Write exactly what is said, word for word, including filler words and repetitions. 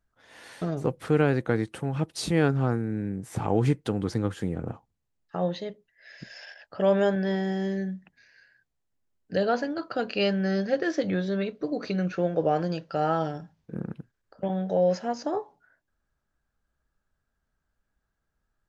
응. 서프라이즈까지 총 합치면 한 사, 오십 정도 생각 중이야, 나. 사, 오십? 그러면은 내가 생각하기에는 헤드셋 요즘에 이쁘고 기능 좋은 거 많으니까 음, 그런 거 사서